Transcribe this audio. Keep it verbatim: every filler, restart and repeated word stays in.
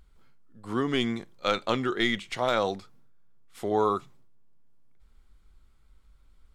grooming an underage child for